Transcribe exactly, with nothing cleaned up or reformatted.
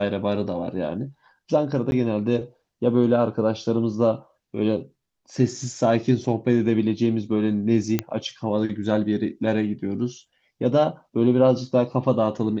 bayrı da var yani. Biz Ankara'da genelde ya böyle arkadaşlarımızla böyle sessiz sakin sohbet edebileceğimiz böyle nezih, açık havada güzel bir yerlere gidiyoruz. Ya da böyle birazcık daha kafa dağıtalım,